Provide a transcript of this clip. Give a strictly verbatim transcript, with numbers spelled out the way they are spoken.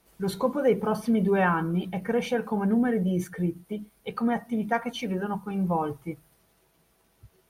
Lo scopo dei prossimi due anni è crescere come numeri di iscritti e come attività che ci vedono coinvolti.